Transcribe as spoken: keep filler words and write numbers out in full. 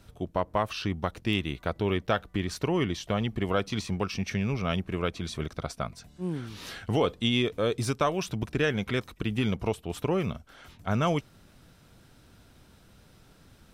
попавшие бактерии, которые так перестроились, что они превратились, им больше ничего не нужно, они превратились в электростанции. Mm. Вот. И э, из-за того, что бактериальная клетка предельно просто устроена, она